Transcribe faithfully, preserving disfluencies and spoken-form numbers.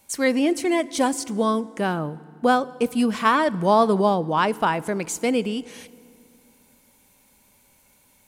It's where the internet just won't go. Well, if you had wall-to-wall Wi-Fi from Xfinity,